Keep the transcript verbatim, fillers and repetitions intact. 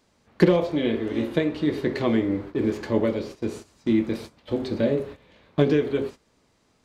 Good afternoon, everybody. Thank you for coming in this cold weather to see this talk today. I'm David